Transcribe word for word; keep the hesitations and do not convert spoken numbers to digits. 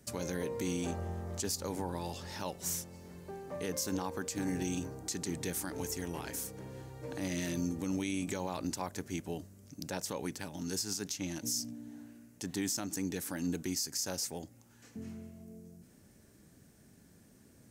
Whether it be just overall health, it's an opportunity to do different with your life. And when we go out and talk to people, that's what we tell them. This is a chance to do something different and to be successful.